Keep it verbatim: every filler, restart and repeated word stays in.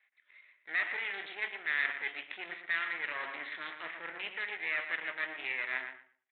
La trilogia di Marte di Kim Stanley Robinson ha fornito l'idea per la bandiera.